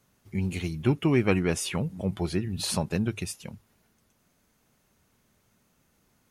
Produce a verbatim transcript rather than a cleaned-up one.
Une grille d'auto-évaluation composée d'une centaine de questions.